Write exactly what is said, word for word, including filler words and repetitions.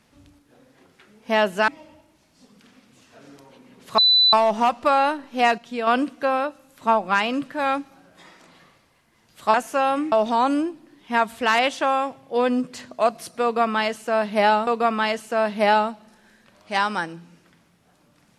Herr Sa Frau Hoppe, Herr Kionke, Frau Reinke, Frau Asse, Frau Horn, Herr Fleischer und Ortsbürgermeister Herr Bürgermeister Herr Herrmann.